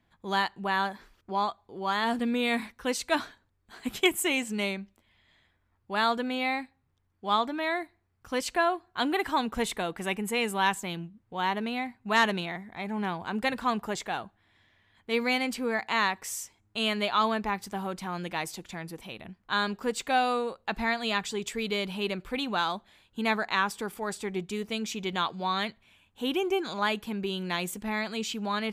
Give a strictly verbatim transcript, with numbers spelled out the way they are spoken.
La- Wa- Wa- Wladimir Klitschko. I can't say his name. Waldemir, Waldemir Klitschko? I'm going to call him Klitschko because I can say his last name. Wladimir? Wladimir. I don't know. I'm going to call him Klitschko. They ran into her ex, and they all went back to the hotel, and the guys took turns with Hayden. Um, Klitschko apparently actually treated Hayden pretty well. He never asked or forced her to do things she did not want. Hayden didn't like him being nice, apparently. She wanted